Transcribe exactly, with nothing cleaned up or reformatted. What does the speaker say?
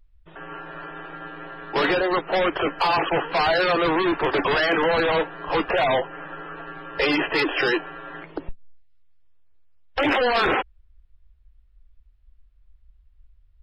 We're getting reports of possible fire on the roof of the Grand Royal Hotel, eighty State Street. twenty-four.